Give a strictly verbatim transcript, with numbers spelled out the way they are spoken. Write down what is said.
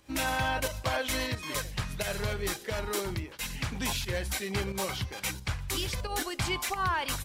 Надо по жизни здоровье коровье, да счастья немножко. И чтобы джипарик